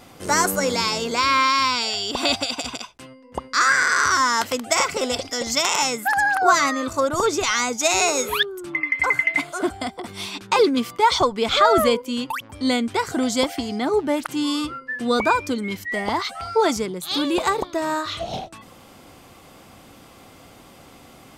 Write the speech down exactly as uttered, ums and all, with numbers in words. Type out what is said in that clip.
تصل إلي. آه في الداخل احتجزت وعن الخروج عجزت. المفتاح بحوزتي، لن تخرج في نوبتي. وضعت المفتاح وجلست لأرتاح.